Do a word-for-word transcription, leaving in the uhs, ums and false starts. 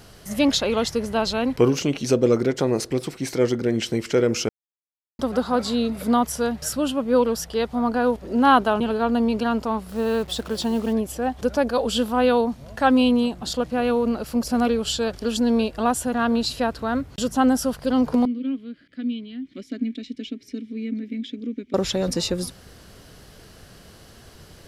Zwiększa ilość tych zdarzeń. Porucznik Izabela Greczan z placówki Straży Granicznej w Czeremsze. Dochodzi w nocy. Służby białoruskie pomagają nadal nielegalnym migrantom w przekroczeniu granicy. Do tego używają kamieni, oślepiają funkcjonariuszy różnymi laserami, światłem. Rzucane są w kierunku mundurowych kamienie. W ostatnim czasie też obserwujemy większe grupy poruszające się wzdłuż